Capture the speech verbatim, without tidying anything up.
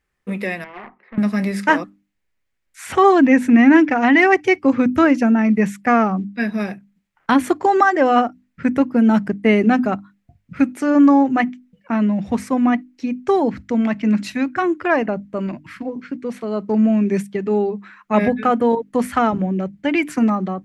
みたいな、そんな感じですあ、か？そうですね。なんかあれは結構太いじゃないですか。はいはい。あそこまでは太くなくて、なんか普通の巻き、あの細巻きと太巻きの中間くらいだったの、ふ太さだと思うんですけど、アボカえドとサーモンだったり、ツナだっ